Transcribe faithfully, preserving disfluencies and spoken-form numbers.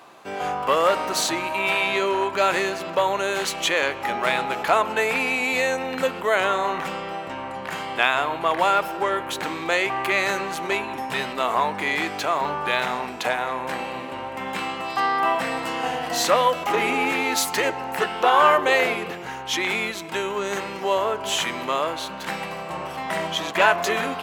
But the C E O got his bonus check and ran the company in the ground. Now my wife works to make ends meet in the honky-tonk downtown. So please tip the barmaid, she's doing what she must. She's got to